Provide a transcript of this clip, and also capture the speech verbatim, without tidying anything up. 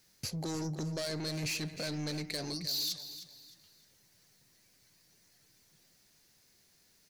Gold to buy many sheep and many camels.